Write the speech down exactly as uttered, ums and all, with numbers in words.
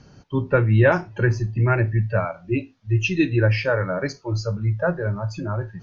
Tuttavia, tre settimane più tardi, decide di lasciare la responsabilità della nazionale femminile.